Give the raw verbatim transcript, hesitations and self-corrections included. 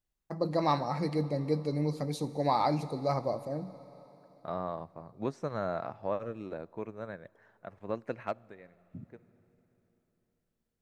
بحب الجامعة مع أهلي جدا جدا، يوم الخميس والجمعة عيلتي كلها بقى، فاهم؟ اه فاهم. بص انا حوار الكور ده، انا يعني انا فضلت لحد يعني ممكن